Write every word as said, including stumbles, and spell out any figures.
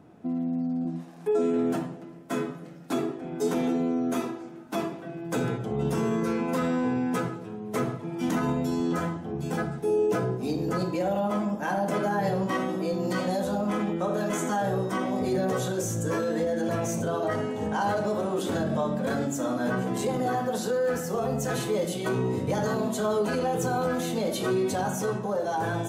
Inni biorą albo dają, inni leżą, potem stają, idą wszyscy w jedną stronę, albo w różne pokręcone. Ziemia drży, słońce świeci, jadą czołgi, lecą śmieci, czas upływa.